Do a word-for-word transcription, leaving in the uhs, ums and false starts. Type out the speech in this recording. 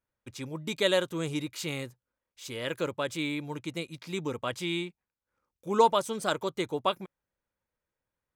चिमुड्डी केल्या रे तुवें ही रिक्षेंत? शॅर करपाची म्हूण कितें इतली भरपाची? कुलो पासून सारको तेकोवपाक मे